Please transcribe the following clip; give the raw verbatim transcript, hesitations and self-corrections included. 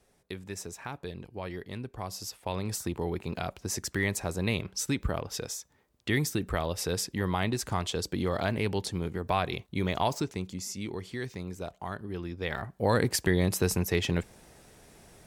If this has happened while you're in the process of falling asleep or waking up, this experience has a name: sleep paralysis. During sleep paralysis, your mind is conscious, but you are unable to move your body. You may also think you see or hear things that aren't really there, or experience the sensation of